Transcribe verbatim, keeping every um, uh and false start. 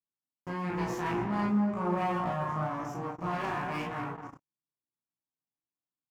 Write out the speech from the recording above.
The assignment go well of uh, Singapore lah, right now.